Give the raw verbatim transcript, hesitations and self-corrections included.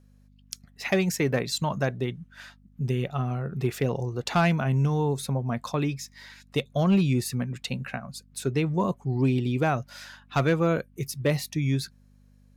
Having said that, it's not that they they are they fail all the time. I know some of my colleagues, they only use cement retained crowns, so they work really well. However, it's best to use